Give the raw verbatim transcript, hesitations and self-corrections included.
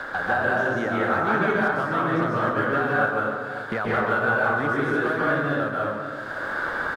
That's, yeah, yeah, I knew that was coming, I remember that, but yeah, well, the, the, the, the, the, the, the, the, the,